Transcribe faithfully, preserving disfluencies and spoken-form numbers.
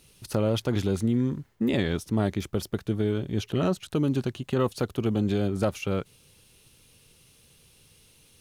wcale aż tak źle z nim nie jest. Ma jakieś perspektywy jeszcze raz? Czy to będzie taki kierowca, który będzie zawsze